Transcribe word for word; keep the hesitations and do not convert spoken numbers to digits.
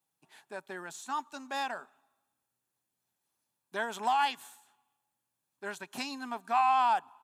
that there is something better. There's life. There's the kingdom of God.